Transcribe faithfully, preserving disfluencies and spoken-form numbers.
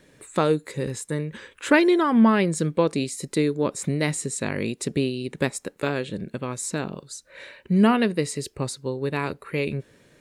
focused and training our minds and bodies to do what's necessary to be the best version of ourselves. None of this is possible without creating